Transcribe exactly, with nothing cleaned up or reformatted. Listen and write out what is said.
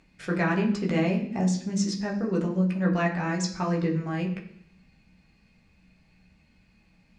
Forgot him today? Asked Missus Pepper with a look in her black eyes Polly didn't like.